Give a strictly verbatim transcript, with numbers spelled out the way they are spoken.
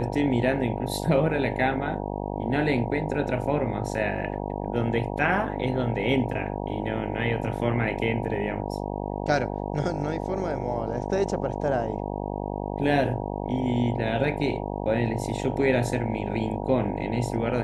Estoy mirando incluso ahora la cama y no le encuentro otra forma. O sea, donde está es donde entra y no, no hay otra forma de que entre, digamos. Claro, no, no hay forma de moverla. Está hecha para estar ahí. Claro, y la verdad que, ponele, si yo pudiera hacer mi rincón en ese lugar